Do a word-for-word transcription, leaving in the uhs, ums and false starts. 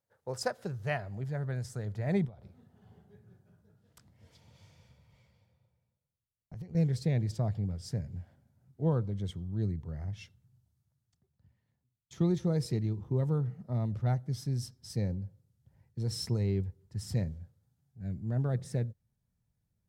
Well, except for them, we've never been enslaved to anybody. I think they understand he's talking about sin, or they're just really brash. Truly, truly, I say to you, whoever um, practices sin is a slave to sin. Now, remember I said